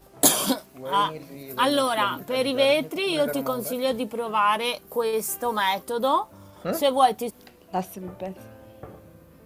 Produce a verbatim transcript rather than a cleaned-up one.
Ah, allora, per i vetri io ti consiglio di provare questo metodo. Eh? Se vuoi ti...